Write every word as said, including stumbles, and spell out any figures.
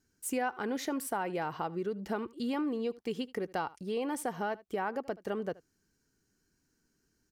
स्य अनुशंसायाः विरुद्धम् इयं नियुक्तिः कृता, येन सः त्यागपत्रं दत्तवान्।